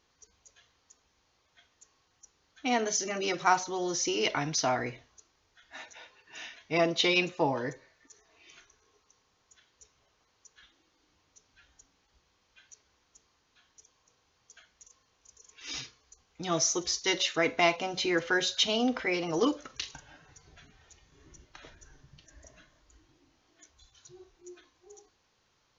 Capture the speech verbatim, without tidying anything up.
And this is going to be impossible to see. I'm sorry. And chain four. You'll slip stitch right back into your first chain, creating a loop.